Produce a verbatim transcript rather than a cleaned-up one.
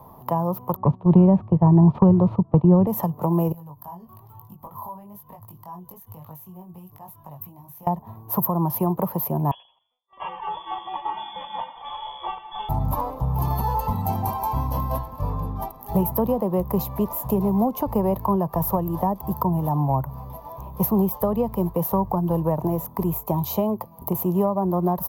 por costureras que ganan sueldos superiores al promedio local y por jóvenes practicantes que reciben becas para financiar su formación profesional. La historia de Berke Spitz tiene mucho que ver con la casualidad y con el amor. Es una historia que empezó cuando el bernés Christian Schenk decidió abandonar